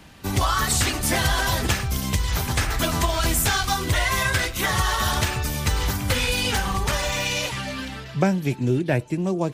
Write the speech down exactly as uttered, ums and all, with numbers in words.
Washington, the voice of America, vê o a. Ban Việt ngữ Đài Tiếng nói Hoa